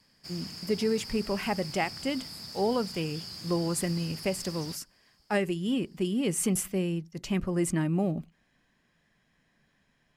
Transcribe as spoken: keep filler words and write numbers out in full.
The Jewish people have adapted all of their laws and their festivals over year, the years since the, the temple is no more.